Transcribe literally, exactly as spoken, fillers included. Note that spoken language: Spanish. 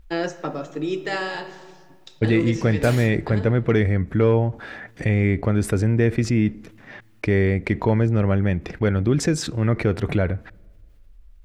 papas fritas, Oye, algo que y sí me cuéntame, gusta. cuéntame, por ejemplo, eh, cuando estás en déficit, ¿qué, qué comes normalmente? Bueno, dulces, uno que otro, claro.